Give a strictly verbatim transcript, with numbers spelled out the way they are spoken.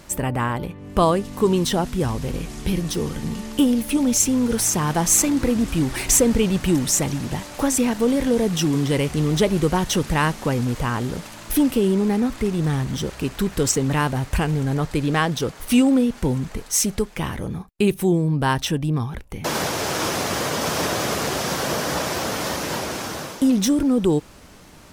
stradale. Poi cominciò a piovere per giorni e il fiume si ingrossava sempre di più, sempre di più saliva, quasi a volerlo raggiungere in un gelido bacio tra acqua e metallo, finché in una notte di maggio, che tutto sembrava tranne una notte di maggio, fiume e ponte si toccarono e fu un bacio di morte. Il giorno dopo